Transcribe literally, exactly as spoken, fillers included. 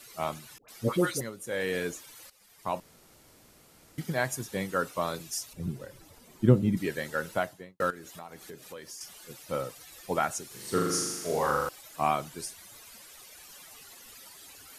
Um, the first thing I would say is probably you can access Vanguard funds anywhere. You don't need to be a Vanguard. In fact, Vanguard is not a good place to, to hold asset service or um, just